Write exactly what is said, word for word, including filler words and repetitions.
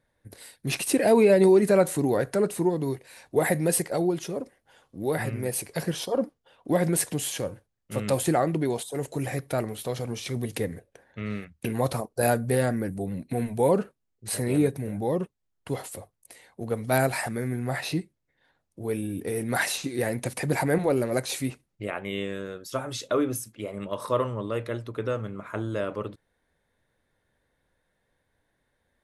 مش كتير قوي يعني، هو ليه ثلاث فروع. الثلاث فروع دول واحد ماسك اول شرم، وواحد امم. ماسك اخر شرم، وواحد ماسك نص شرم. امم. فالتوصيل عنده بيوصله في كل حته على مستوى شرم الشيخ بالكامل. امم. المطعم ده بيعمل بوم- ممبار، ده صينيه جامد ده. ممبار تحفه، وجنبها الحمام المحشي. والمحشي يعني، انت بتحب الحمام ولا مالكش فيه؟ يعني بصراحة مش قوي، بس يعني مؤخرا والله كلته كده من محل برضو